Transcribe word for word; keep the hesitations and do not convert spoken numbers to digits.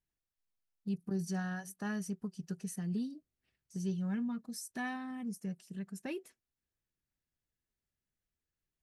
Y pues ya hasta hace poquito que salí, entonces dije, bueno, me voy a acostar, y estoy aquí recostadita.